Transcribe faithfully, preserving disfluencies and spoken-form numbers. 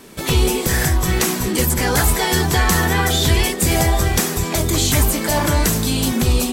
Их детская ласкою дорожите, это счастье короткий миг.